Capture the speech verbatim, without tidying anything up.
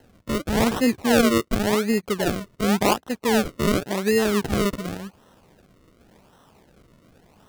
We often planned it more a week ago and bought the things for Oreo and Penny today.